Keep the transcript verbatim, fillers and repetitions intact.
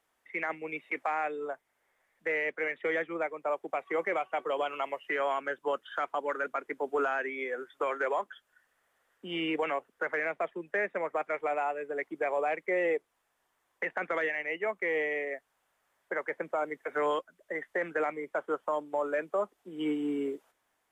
Sinat municipal de prevenció i ajuda contra l'ocupació, que va estar aprovant una moció amb els vots a favor del Partit Popular i els dos de Vox. I, bueno, referent a aquest assumpte, se ens va traslladar des de l'equip de govern que estan treballant en ello, que, però que estem de l'administració som molt lentos i